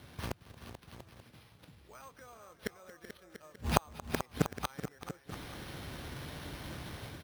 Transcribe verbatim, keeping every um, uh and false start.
Welcome to another edition of Pop Nation. I am your host,